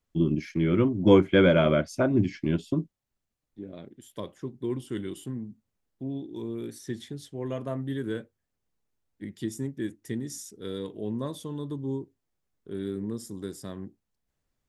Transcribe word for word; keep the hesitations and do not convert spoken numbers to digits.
olduğunu düşünüyorum. Golf'le beraber. Sen ne düşünüyorsun? Ya Üstad çok doğru söylüyorsun. Bu e, seçkin sporlardan biri de e, kesinlikle tenis. E, ondan sonra da bu e, nasıl desem